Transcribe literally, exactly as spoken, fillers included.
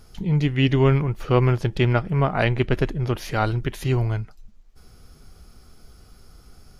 Individuen und Firmen sind demnach immer eingebettet in sozialen Beziehungen.